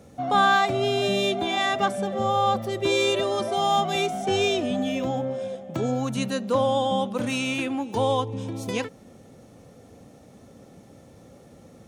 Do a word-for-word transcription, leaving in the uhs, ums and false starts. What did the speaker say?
Пои небосвод бирюзовый синью, будет добрым год, снег